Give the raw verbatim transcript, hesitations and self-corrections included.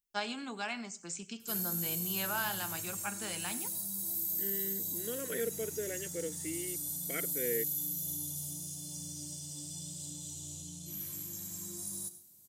¿Hay un lugar en específico en donde nieva la mayor parte del año? Mm, no la mayor parte del año, pero sí parte de...